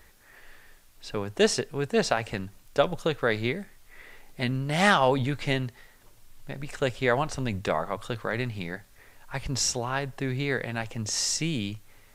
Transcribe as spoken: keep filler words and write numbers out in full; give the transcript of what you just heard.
So with this, with this, I can double click right here, and now you can maybe click here. I want something dark. I'll click right in here. I can slide through here, and I can see